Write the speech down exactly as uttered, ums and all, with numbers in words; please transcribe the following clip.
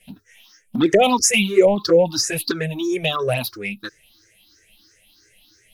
McDonald's C E O told the system in an email last week